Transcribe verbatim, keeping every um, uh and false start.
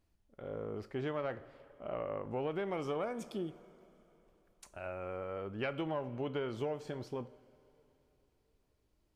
Скажімо так, Володимир Зеленський, я думав, буде зовсім слабкий.